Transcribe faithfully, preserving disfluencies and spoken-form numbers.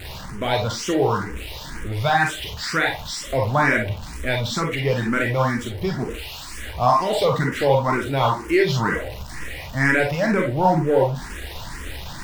by the sword vast tracts of land and subjugated many millions of people. Uh, also controlled what is now Israel. And at the end of World War